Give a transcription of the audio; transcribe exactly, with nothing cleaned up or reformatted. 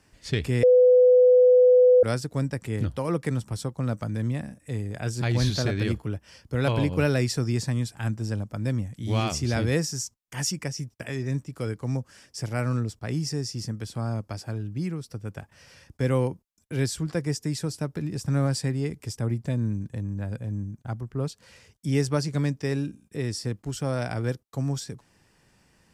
Sí. Que pero haz de cuenta que no. todo lo que nos pasó con la pandemia, eh, haz de Ahí cuenta sucedió. la película. Pero la oh. película la hizo diez años antes de la pandemia. Y wow, si la sí. ves, es casi, casi idéntico de cómo cerraron los países y se empezó a pasar el virus, ta, ta, ta. Pero resulta que este hizo esta, esta nueva serie que está ahorita en, en, en Apple Plus. Y es básicamente él eh, se puso a, a ver cómo se...